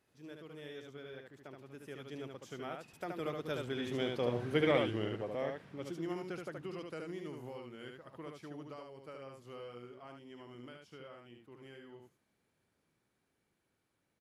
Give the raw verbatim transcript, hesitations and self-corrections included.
Rodzinne turnieje, żeby jakąś tam tradycję rodzinną podtrzymać. W tamtym roku też byliśmy, to wygraliśmy chyba, tak? Znaczy nie mamy też tak dużo terminów wolnych. Akurat się udało teraz, że ani nie mamy meczy, ani turniejów.